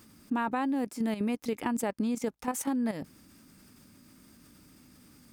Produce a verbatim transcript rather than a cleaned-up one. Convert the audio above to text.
माबानो दिनै मेट्रिक आनजादनि जोबथा साननो?